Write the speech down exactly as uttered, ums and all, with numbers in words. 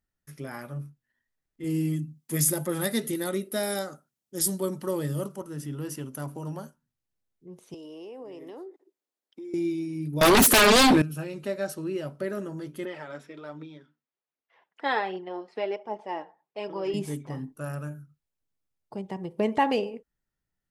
claro. Y pues la persona que tiene ahorita es un buen proveedor, por decirlo de cierta forma. Sí, Eh, bueno. y igual está bien, está bien que haga su vida, pero no me quiere dejar hacer la mía. Ay, no, suele pasar. Como si te Egoísta. contara. Cuéntame, cuéntame.